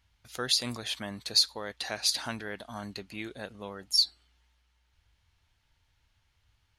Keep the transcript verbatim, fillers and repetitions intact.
The first Englishman to score a Test hundred on debut at Lord's.